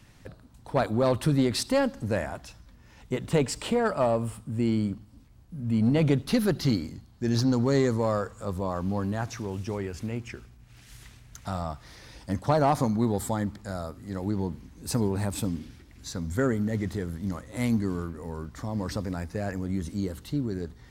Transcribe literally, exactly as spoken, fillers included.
quite well, to the extent that it takes care of the, the negativity that is in the way of our, of our more natural, joyous nature. Uh, and quite often we will find, uh, you know, we will, somebody will have some, some very negative, you know, anger or, or trauma or something like that, and we'll use E F T with it.